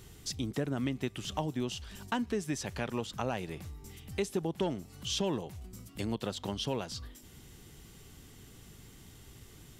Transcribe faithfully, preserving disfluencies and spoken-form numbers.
internamente tus audios antes de sacarlos al aire. Este botón solo en otras consolas